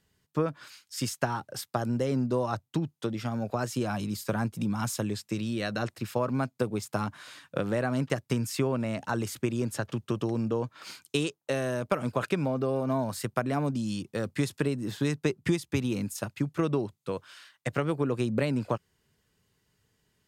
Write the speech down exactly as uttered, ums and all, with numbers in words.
si sta spandendo a tutto, diciamo quasi ai ristoranti di massa, alle osterie, ad altri format, questa eh, veramente attenzione all'esperienza a tutto tondo e eh, però in qualche modo, no, se parliamo di eh, più, esper- più esperienza, più prodotto, è proprio quello che i brand in qualche